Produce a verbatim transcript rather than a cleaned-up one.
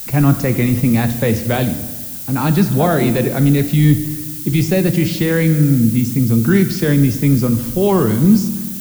cannot take anything at face value. And I just worry that, I mean, if you if you say that you're sharing these things on groups, sharing these things on forums,